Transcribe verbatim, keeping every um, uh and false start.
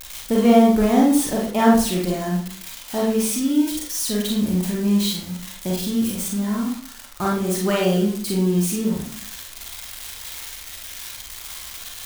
The Van Brandts of Amsterdam have received certain information that he is now on his way to New Zealand.